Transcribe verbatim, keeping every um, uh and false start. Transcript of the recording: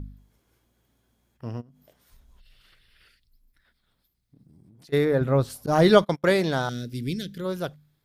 Ujú. Sí, el Ross. Ahí lo compré en la Divina, creo es la